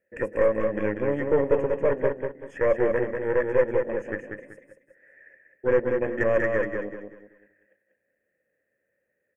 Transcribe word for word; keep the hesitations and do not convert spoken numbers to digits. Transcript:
Kesinlikle. Bu konuda çocuklar bile şey yapıyorlar, öğrenciler bile konuşuyor. Böyle bir hale geldi.